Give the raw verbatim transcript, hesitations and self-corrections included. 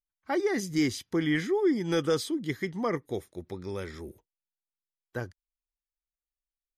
а я здесь полежу и на досуге хоть морковку поглажу. Так